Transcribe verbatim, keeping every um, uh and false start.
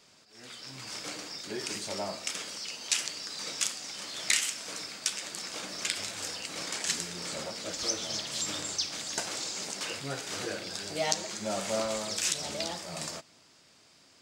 عليكم السلام. Ya. Nggak apa.